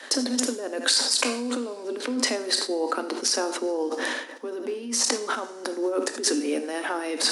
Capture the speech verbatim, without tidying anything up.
and Mister Lennox strolled along the little terraced walk under the south wall, where the bees still hummed and worked busily in their hives.